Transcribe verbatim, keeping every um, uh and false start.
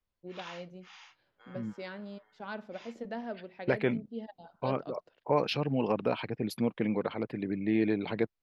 وده عادي. مم. بس يعني مش عارفة، بحس دهب والحاجات لكن دي فيها اه، مواد لا، أكتر. اه شرم والغردقه حاجات السنوركلينج والرحلات اللي بالليل، الحاجات